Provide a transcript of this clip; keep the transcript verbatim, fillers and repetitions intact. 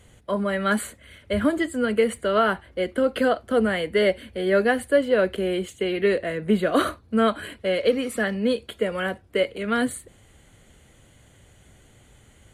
思います。えー、本日のゲストは、えー、東京都内で、えー、ヨガスタジオを経営している、えー、美女の、えー、エリさんに来てもらっています。